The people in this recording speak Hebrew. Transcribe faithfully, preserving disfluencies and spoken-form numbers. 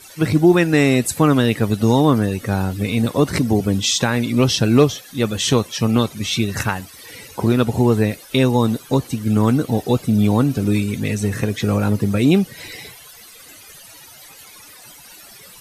וחיבור בין צפון אמריקה ודרום אמריקה, והנה עוד חיבור בין שתיים אם לא שלוש יבשות שונות בשיר אחד. קוראים לבחור הזה אירון אוטיגנון או אוטיניון, תלוי מאיזה חלק של העולם אתם באים.